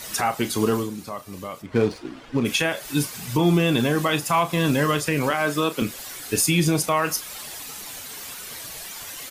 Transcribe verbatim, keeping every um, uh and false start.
topics or whatever we're going to be talking about, because when the chat is booming and everybody's talking and everybody's saying rise up and the season starts,